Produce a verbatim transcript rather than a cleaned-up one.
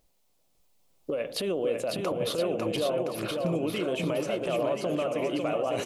对，这个我也赞同，所以我们就要努力的去买彩票，然后中到这个一百万。